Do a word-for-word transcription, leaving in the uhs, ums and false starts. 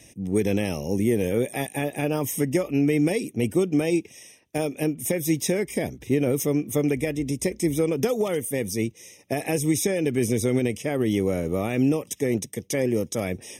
with an L, you know, and, and I've forgotten me mate, me good mate, um, and Fevzi Turkamp, you know, from, from the Gadget Detectives on. Don't worry, Fevzi, uh, as we say in the business, I'm going to carry you over. I'm not going to curtail your time.